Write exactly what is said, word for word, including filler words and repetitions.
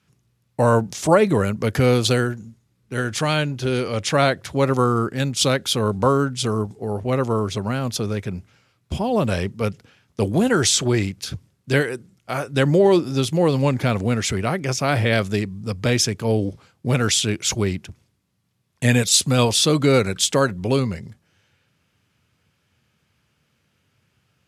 are fragrant because they're they're trying to attract whatever insects or birds or or whatever is around so they can pollinate. But the winter sweet, they're uh, they're more. There's more than one kind of winter sweet. I guess I have the the basic old winter sweet, and it smells so good. It started blooming.